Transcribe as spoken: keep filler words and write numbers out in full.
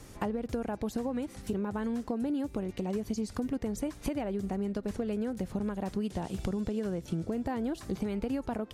Alberto Raposo Gómez firmaban un convenio por el que la diócesis complutense cede al Ayuntamiento pezueleño de forma gratuita y por un periodo de cincuenta años el cementerio parroquial